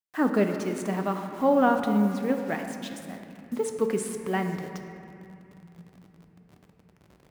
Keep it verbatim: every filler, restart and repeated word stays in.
How good it is to have a whole afternoon's real rest, she said. This book is splendid.